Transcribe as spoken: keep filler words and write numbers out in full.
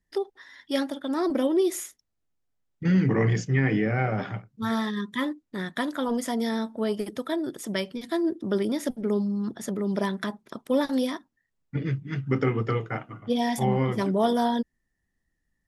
tuh yang terkenal brownies. Hmm, browniesnya ya. Nah kan, nah kan kalau misalnya kue gitu kan sebaiknya kan belinya sebelum sebelum berangkat pulang ya. Mm, mm, mm, betul betul Kak. Ya sama Oh pisang gitu. bolen.